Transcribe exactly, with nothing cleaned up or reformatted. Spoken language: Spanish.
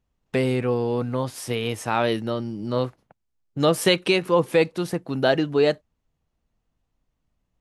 pero no sé, ¿sabes? No, no, no sé qué efectos secundarios voy a